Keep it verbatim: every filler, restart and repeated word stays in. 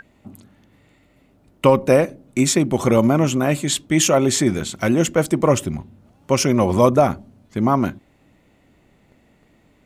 τότε είσαι υποχρεωμένος να έχεις πίσω αλυσίδες. Αλλιώς πέφτει πρόστιμο. Πόσο είναι, ογδόντα, θυμάμαι.